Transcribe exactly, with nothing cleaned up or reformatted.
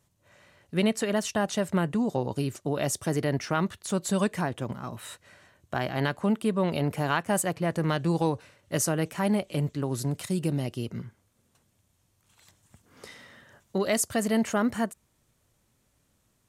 Venezuelas Staatschef Maduro rief U S-Präsident Trump zur Zurückhaltung auf. Bei einer Kundgebung in Caracas erklärte Maduro, es solle keine endlosen Kriege mehr geben. U S-Präsident Trump hat